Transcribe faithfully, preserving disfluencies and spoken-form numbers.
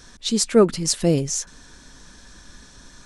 She stroked his face.